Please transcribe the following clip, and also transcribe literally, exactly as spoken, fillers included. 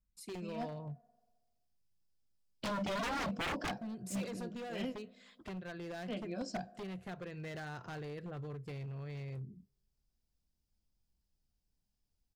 sigo... Entiendo muy poca. Sí, eso te iba a decir, que en realidad es que tienes que aprender a, a leerla porque no es...